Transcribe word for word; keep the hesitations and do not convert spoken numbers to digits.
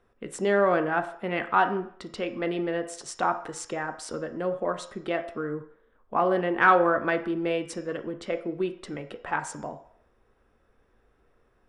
It's narrow enough, and it oughtn't to take many minutes to stop this gap so that no horse could get through, while in an hour it might be made so that it would take a week to make it passable.